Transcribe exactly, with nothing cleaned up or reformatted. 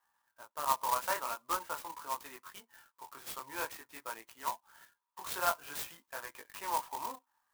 euh, par rapport à ça et dans la bonne façon de présenter les prix pour que ce soit mieux accepté par les clients. Pour cela, je suis avec Clément Fromont.